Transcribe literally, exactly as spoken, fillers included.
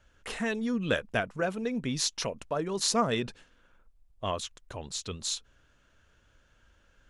"Can you let that ravening beast trot by your side?" asked Constance.